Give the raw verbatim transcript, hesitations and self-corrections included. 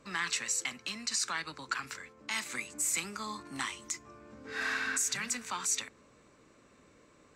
mattress and indescribable comfort every single night. Stearns and Foster.